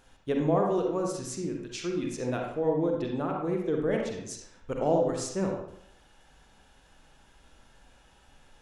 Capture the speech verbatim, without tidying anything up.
Yet marvel it was to see that the trees in that hoar wood did not wave their branches, but all were still.